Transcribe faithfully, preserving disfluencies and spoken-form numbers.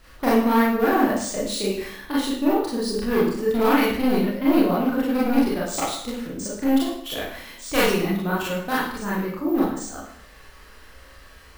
"By my word," said she, "I should not have supposed that my opinion of anyone could have admitted of such difference of conjecture, steady and matter-of-fact as I may call myself."